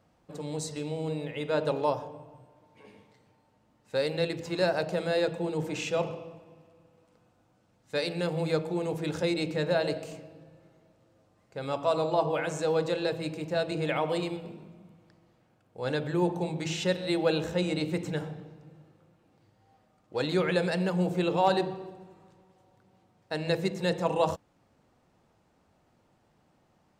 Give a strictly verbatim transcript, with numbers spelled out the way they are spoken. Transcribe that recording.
أنتم مسلمون عباد الله، فإن الابتلاء كما يكون في الشر فإنه يكون في الخير كذلك، كما قال الله عز وجل في كتابه العظيم: ونبلوكم بالشر والخير فتنة. وليعلم أنه في الغالب أن فتنة الرخاء